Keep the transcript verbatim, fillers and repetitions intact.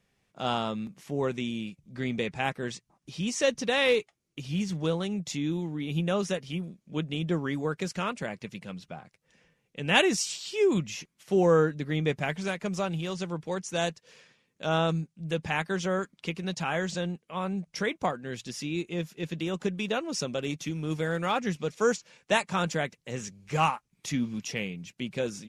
um, for the Green Bay Packers. He said today he's willing to re- – he knows that he would need to rework his contract if he comes back. And that is huge for the Green Bay Packers. That comes on heels of reports that um, the Packers are kicking the tires and on trade partners to see if, if a deal could be done with somebody to move Aaron Rodgers. But first, that contract has got to change because